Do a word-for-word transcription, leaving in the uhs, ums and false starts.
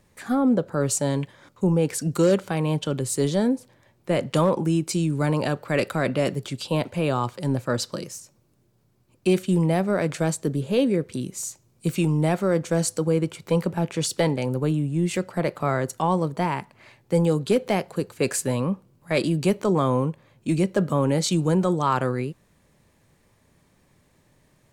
become the person who makes good financial decisions that don't lead to you running up credit card debt that you can't pay off in the first place. If you never address the behavior piece, if you never address the way that you think about your spending, the way you use your credit cards, all of that, then you'll get that quick fix thing, right? You get the loan, you get the bonus, you win the lottery.